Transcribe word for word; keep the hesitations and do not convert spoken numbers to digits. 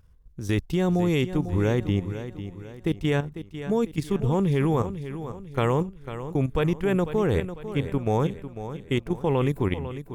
যেতিয়া মই এইটো ঘূৰাই দিম তেতিয়া মই কিছু ধন হেৰুৱাম কাৰণ কোম্পানীটোৱে নকৰে, কিন্তু মই এইটো সলনি কৰিম।